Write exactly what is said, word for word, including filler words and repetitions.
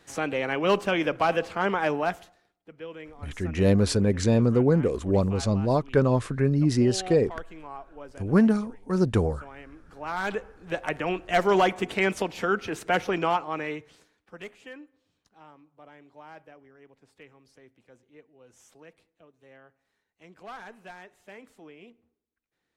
Sunday. And I will tell you that by the time I left the building on Mister Jamison examined the windows. One was unlocked and offered an easy escape. The window or the door? So I am glad that I don't ever like to cancel church, especially not on a prediction. Um, but I'm glad that we were able to stay home safe because it was slick out there. And glad that, thankfully,